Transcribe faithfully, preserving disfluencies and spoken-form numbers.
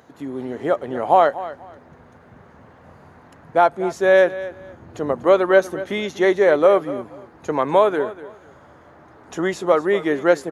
with you in your, in your heart. That being said, to my brother, rest in peace. J J, I love you. To my mother, Teresa Rodriguez, rest in peace.